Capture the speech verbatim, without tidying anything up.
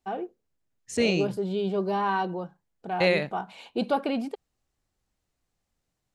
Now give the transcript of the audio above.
sabe? É, Sim, gosta de jogar água pra é. limpar. E tu acredita